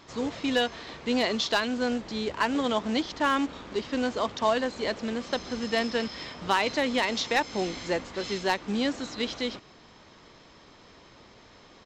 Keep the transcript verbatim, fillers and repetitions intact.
so viele Dinge entstanden sind, die andere noch nicht haben. Und ich finde es auch toll, dass sie als Ministerpräsidentin weiter hier einen Schwerpunkt setzt, dass sie sagt, mir ist es wichtig,